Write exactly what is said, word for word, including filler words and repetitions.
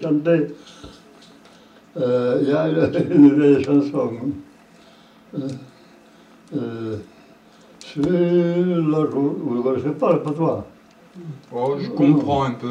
Cante eh, ja, une belle chanson. Euh, euh, sur la route, je ne parle pas toi. Oh, je comprends un peu.